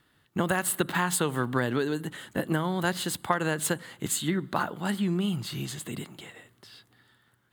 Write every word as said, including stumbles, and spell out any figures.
No, that's the Passover bread. No, that's just part of that. It's your body. What do you mean, Jesus? They didn't get it.